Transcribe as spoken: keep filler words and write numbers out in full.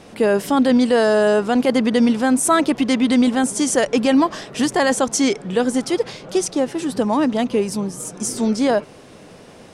Donc, fin deux mille vingt-quatre, début deux mille vingt-cinq et puis début deux mille vingt-six également, juste à la sortie de leurs études. Qu'est-ce qui a fait justement eh bien, qu'ils ont, ils se sont dit... Euh,